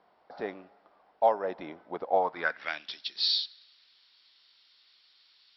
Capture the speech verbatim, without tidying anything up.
already with all the advantages.